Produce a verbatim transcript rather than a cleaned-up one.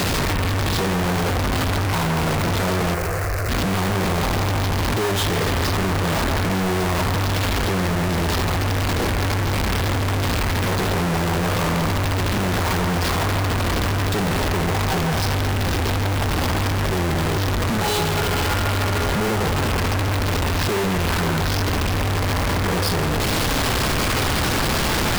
そのあの舞台を何をどうして作るか理由はどういう意味ですか？私の中に何かありますか？どんなこともありますか？どういう意味ですか？物語そういう意味があります。私は